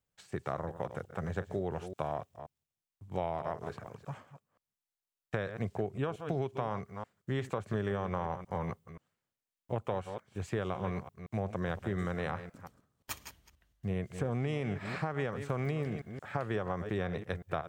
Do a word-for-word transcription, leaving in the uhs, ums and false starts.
sitä rokotetta, niin se kuulostaa vaaralliselta. Se, niin kuin, jos puhutaan, viisitoista miljoonaa on otos ja siellä on muutamia kymmeniä, niin se on niin häviävä, se on niin häviävän pieni, että